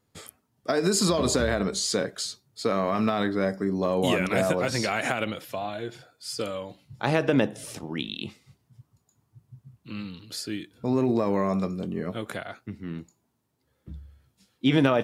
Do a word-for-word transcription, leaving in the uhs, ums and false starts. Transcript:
I, this is all to say I had him at six, so I'm not exactly low on yeah, and I, th- I think I had him at five. So I had them at three. Mm, see, a little lower on them than you. Okay. Mm-hmm. Even though I